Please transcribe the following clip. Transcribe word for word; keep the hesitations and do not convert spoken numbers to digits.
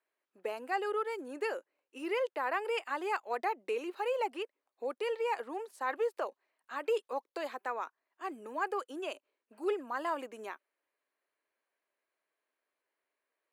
ᱵᱮᱝᱜᱟᱞᱩᱨᱩ ᱨᱮ ᱧᱤᱫᱟᱹ ᱤᱨᱟᱹᱞ ᱴᱟᱲᱟᱝ ᱨᱮ ᱟᱞᱮᱭᱟᱜ ᱚᱰᱟᱨ ᱰᱮᱞᱤᱵᱷᱟᱨᱤ ᱞᱟᱹᱜᱤᱫ ᱦᱳᱴᱮᱞ ᱨᱮᱭᱟᱜ ᱨᱩᱢ ᱥᱟᱨᱵᱷᱤᱥ ᱫᱚ ᱟᱹᱰᱤ ᱚᱠᱛᱚᱭ ᱦᱟᱛᱟᱣᱟ ᱟᱨ ᱱᱚᱶᱟ ᱫᱚ ᱤᱧᱮ ᱜᱩᱞᱢᱟᱞᱟᱣ ᱞᱤᱫᱤᱧᱟ ᱾